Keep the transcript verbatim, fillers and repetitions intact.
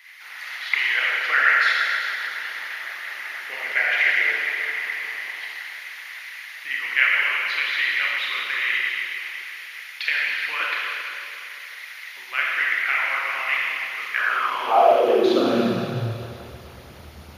Electric power line with